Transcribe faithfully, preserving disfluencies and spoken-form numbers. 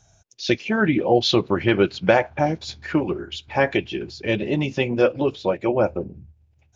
Security also prohibits backpacks, coolers, packages, and anything that looks like a weapon.